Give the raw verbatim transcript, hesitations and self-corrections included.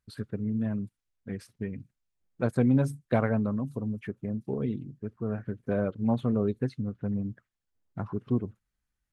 se terminan, este, las terminas cargando, ¿no? Por mucho tiempo y te puede afectar no solo ahorita, sino también a futuro.